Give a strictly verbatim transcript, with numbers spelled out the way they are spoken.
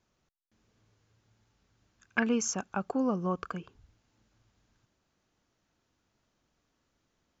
алиса акула лодкой